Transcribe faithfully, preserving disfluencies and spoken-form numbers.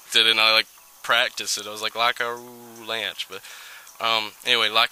it and I like practiced it. I was like, like a ranch, but um, anyway, like